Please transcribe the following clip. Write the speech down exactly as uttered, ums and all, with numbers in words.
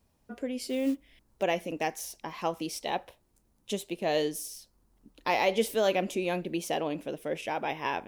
pretty soon, but I think that's a healthy step just because I, I just feel like I'm too young to be settling for the first job I have.